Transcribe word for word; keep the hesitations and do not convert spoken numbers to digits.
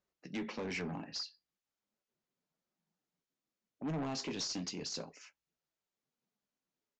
that you close your eyes. I'm going to ask you to center yourself.